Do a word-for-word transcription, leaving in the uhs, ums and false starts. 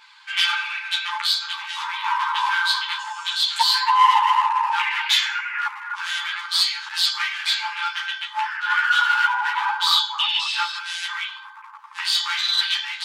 Channeling is approximately three hundred thousand kilometers per second. Number two. The frequency of this wave is one hundred to one point two kilohertz. Number three. This wave originates